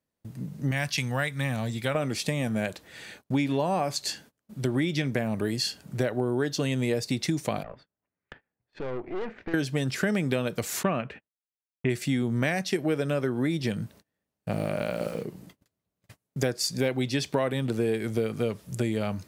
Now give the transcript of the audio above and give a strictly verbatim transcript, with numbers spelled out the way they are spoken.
matching right now, you got to understand that we lost the region boundaries that were originally in the S D two files. So if there's been trimming done at the front, if you match it with another region uh, that's that we just brought into the the the, the um,